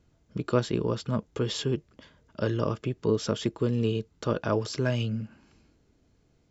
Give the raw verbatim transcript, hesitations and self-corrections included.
because it was not pursued a lot of people subsequently thought I was lying